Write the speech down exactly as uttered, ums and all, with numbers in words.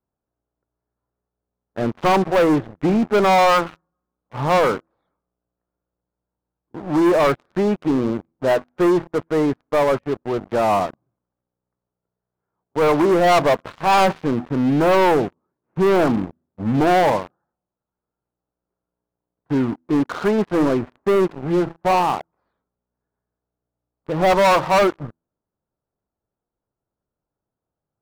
And someplace deep in our hearts, we are seeking that face-to-face fellowship with God, where we have a passion to know Him more, to increasingly think His thoughts, to have our heart